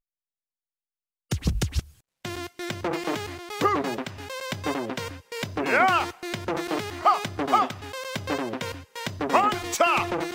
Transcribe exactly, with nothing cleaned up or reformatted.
Yeah! Ha! Ha!